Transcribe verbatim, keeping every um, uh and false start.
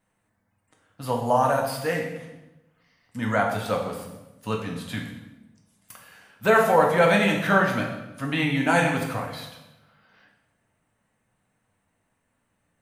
There's a lot at stake. Let me wrap this up with Philippians two. Therefore, if you have any encouragement from being united with Christ,